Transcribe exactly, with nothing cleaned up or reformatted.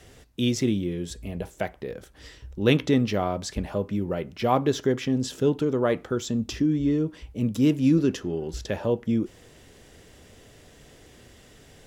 easy to use, and effective. LinkedIn Jobs can help you write job descriptions, filter the right person to you, and give you the tools to help you